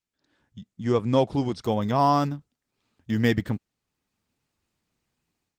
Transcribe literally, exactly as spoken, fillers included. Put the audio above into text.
You have no clue what's going on. You may be completely